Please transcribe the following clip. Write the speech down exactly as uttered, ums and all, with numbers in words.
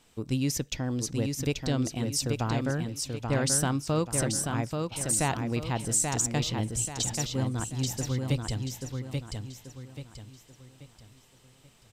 the use of terms the with use victim of terms and with survivor. And survivor. There are some folks, there are some I've folks, have sat and we've had this discussion, and they just will not use the word victim.